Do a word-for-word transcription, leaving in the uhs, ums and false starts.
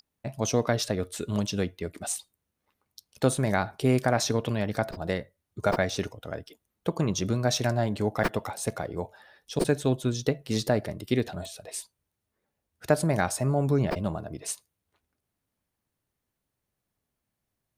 ご紹介したよっつ、もう一度言っておきます。ひとつめが経営から仕事のやり方まで伺い知ることができる。特に自分が知らない業界とか世界を小説を通じて疑似体験できる楽しさです。ふたつめが専門分野への学びです。